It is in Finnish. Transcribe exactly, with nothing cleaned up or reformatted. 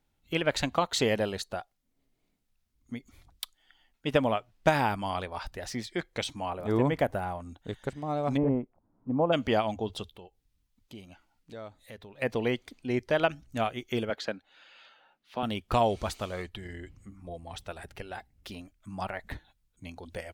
Ilveksen kaksi edellistä, mi, miten mulla päämaalivahtia, siis ykkösmaalivahtia, Juu. mikä tää on? Ykkösmaalivahti. Niin, niin molempia on kutsuttu King etu, etuliitteellä, ja Ilveksen fanikaupasta löytyy muun muassa tällä hetkellä King Marek, niin kuin T